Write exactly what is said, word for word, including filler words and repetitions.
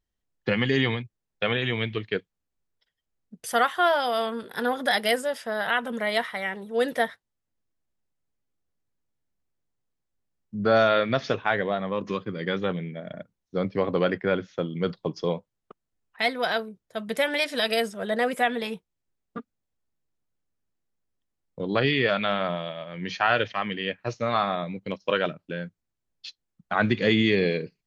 بتعملي ايه اليومين بتعملي ايه اليومين دول كده؟ بصراحة أنا واخدة أجازة فقاعدة مريحة يعني. وأنت؟ ده نفس الحاجه بقى، انا برضو واخد اجازه من زي ما انت واخده بالك كده، لسه الميد خلصان. حلو قوي. طب بتعمل ايه في الأجازة ولا ناوي تعمل ايه؟ والله انا مش عارف اعمل ايه، حاسس ان انا ممكن اتفرج على افلام. عندك اي